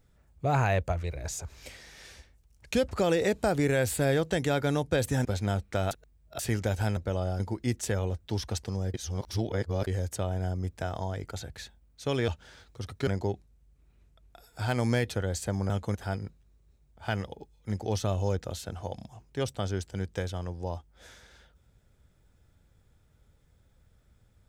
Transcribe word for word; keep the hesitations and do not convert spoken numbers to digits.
vähän epävireessä. Köpka oli epävireessä ja jotenkin aika nopeasti hän pääsi näyttää siltä, että hän pelaaja niin kuin itse olla tuskastunut, ei sun suu ei että saa enää mitään aikaiseksi. Se oli jo, koska kyllä niin kuin, hän on majoreissa semmoinen, että hän, hän niin kuin osaa hoitaa sen hommaa. Jostain syystä nyt ei saanut vaan.